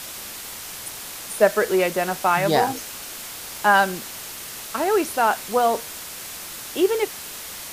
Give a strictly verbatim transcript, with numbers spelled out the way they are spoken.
separately identifiable. Yes. Um, I always thought, well, even if